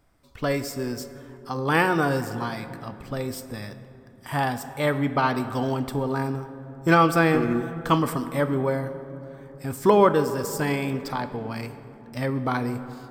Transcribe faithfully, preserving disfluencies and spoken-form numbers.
places. Atlanta is like a place that has everybody going to Atlanta. You know what I'm saying? Mm-hmm. Coming from everywhere. And Florida's the same type of way. Everybody